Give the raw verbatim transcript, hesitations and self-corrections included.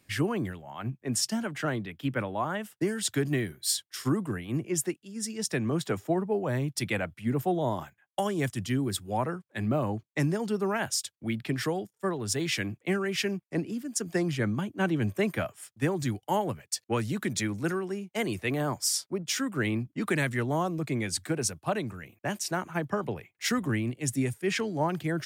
enjoying your lawn instead of trying to keep it alive? There's good news. TruGreen is the easiest and most affordable way to get a beautiful lawn. All you have to do is water and mow, and they'll do the rest. Weed control, fertilization, aeration, and even some things you might not even think of. They'll do all of it, while you can do literally anything else. With TruGreen, you can have your lawn looking as good as a putting green. That's not hyperbole. TruGreen is the official lawn care